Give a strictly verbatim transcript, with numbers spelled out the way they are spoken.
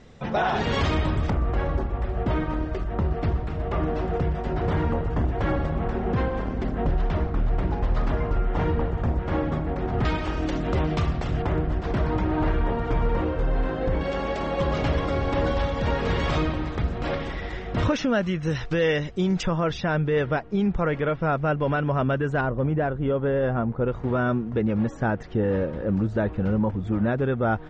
Bye. خوش اومدید به این چهارشنبه و این پاراگراف اول با من محمد زرقامی در غیاب همکار خوبم بنیامین صدر که امروز در کنار ما حضور نداره و